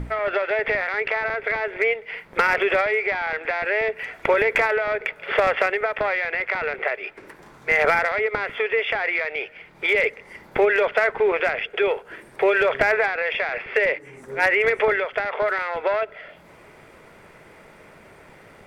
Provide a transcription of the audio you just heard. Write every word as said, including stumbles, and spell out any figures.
آزادای تهران، کرج، قزوین، محدودهای گرمدره، پل کلاک، ساسانی و پایانه کلانتری. محورهای مسعود شریانی: یک، پل دختر کوهدشت. دو، پل دختر دره‌شهر. سه، قدیم پل دختر خرم‌آباد.